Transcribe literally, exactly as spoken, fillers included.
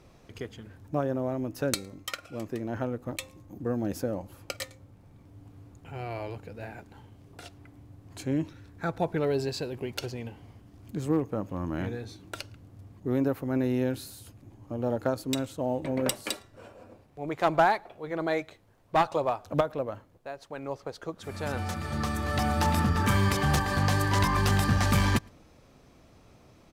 The kitchen. No, you know what, I'm going to tell you one thing, and I hardly burn myself. Oh, look at that. See? How popular is this at the Greek Cuisine? It's really popular, man. It is. We've been there for many years. A lot of customers, all, always. When we come back, we're going to make baklava. A baklava. That's when Northwest Cooks returns.